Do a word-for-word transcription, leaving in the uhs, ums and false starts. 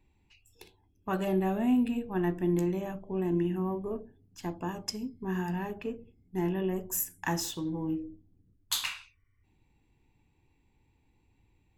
Waganda wengi wanapendelea kula mihogo, chapati, maharage na Rolex asubuhi.